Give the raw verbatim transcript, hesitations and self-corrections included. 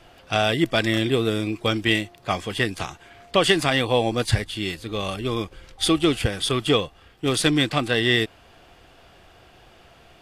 呃，一百零六人官兵赶赴现场。到现场以后，我们采取这个用搜救犬搜救，用生命烫载液。